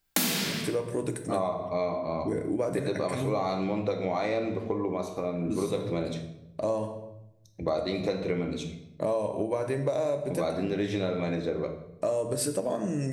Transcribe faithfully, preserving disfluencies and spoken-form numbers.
بتبقى برودكت مانجر. اه اه اه وبعدين بتبقى مسؤول اكونت. عن منتج معين بكله، مثلا برودكت بالظبط. مانجر، اه. وبعدين كانتري مانجر، اه وبعدين بقى بتبقى. وبعدين ريجنال مانجر بقى. اه بس طبعا